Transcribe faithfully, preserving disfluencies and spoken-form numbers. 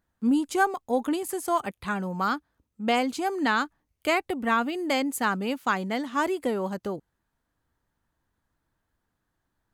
મીચમ ઓગણીસસો અઠ્ઠાણુંમાં બેલ્જિયમના કેટબાવ્રીન્ડેન સામે ફાઇનલ હારી ગયો હતો.